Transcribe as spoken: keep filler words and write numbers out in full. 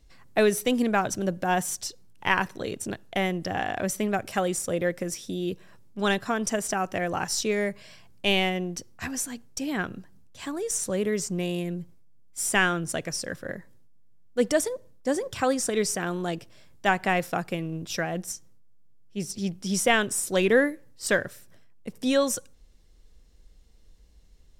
I was thinking about some of the best athletes, and, and uh, I was thinking about Kelly Slater because he won a contest out there last year, and I was like, damn, Kelly Slater's name sounds like a surfer. Like, doesn't doesn't Kelly Slater sound like that guy fucking shreds? He's he he sounds Slater surf. It feels